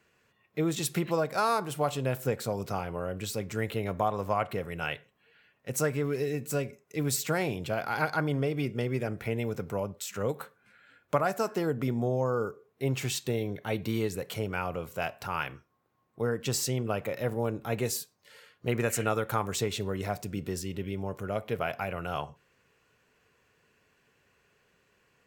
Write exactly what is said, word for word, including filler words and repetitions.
It was just people like, oh, I'm just watching Netflix all the time, or I'm just like drinking a bottle of vodka every night. It's like it, it's like it was strange. I, I I mean, maybe maybe I'm painting with a broad stroke, but I thought there would be more interesting ideas that came out of that time, where it just seemed like everyone. I guess maybe that's another conversation where you have to be busy to be more productive. I I don't know.